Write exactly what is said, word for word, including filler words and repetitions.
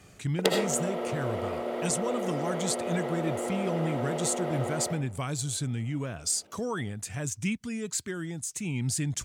communities they care about. As one of the largest integrated fee-only registered investment advisors in the U S, Corient has deeply experienced teams in